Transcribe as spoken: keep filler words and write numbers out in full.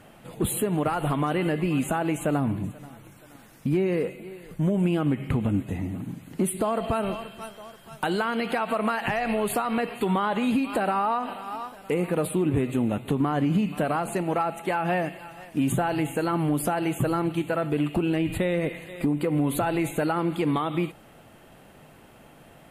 उससे मुराद हमारे नबी ईसा अलैहिस्सलाम हैं। ये मुंह मियां मिट्ठू बनते हैं। इस तौर पर अल्लाह ने क्या फरमाया, ऐ मूसा मैं तुम्हारी ही तरह एक रसूल भेजूंगा। तुम्हारी ही तरह से मुराद क्या है? ईसा अलैहिस्सलाम मूसा अलैहिस्सलाम की तरह बिल्कुल नहीं थे, क्योंकि मूसा अलैहिस्सलाम की माँ भी